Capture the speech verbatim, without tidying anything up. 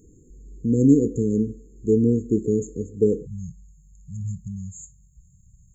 Many a time they move because of bad luck, unhappiness.